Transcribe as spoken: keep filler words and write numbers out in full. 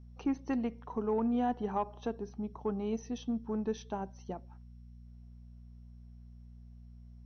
Kiste liegt Kolonia, die Hauptstadt des mikronesischen Bundesstaats Yap.